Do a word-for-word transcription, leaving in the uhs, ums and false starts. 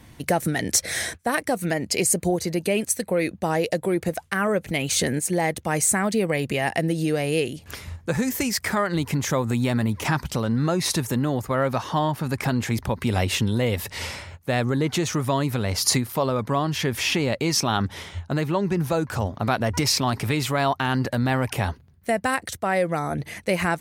government. That government is supported against the group by a group of Arab nations led by Saudi Arabia and the U A E. The Houthis currently control the Yemeni capital and most of the north, where over half of the country's population live. They're religious revivalists who follow a branch of Shia Islam, and they've long been vocal about their dislike of Israel and America. They're backed by Iran. They have